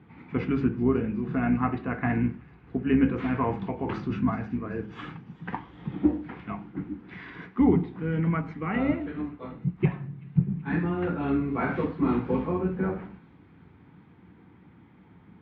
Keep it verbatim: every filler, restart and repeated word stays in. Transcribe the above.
verschlüsselt wurde. Insofern habe ich da kein Problem mit, das einfach auf Dropbox zu schmeißen, weil ja. Gut, äh, Nummer zwei. Ja. Einmal, ähm, weißt du, ob es mal ein Port-Audit gab?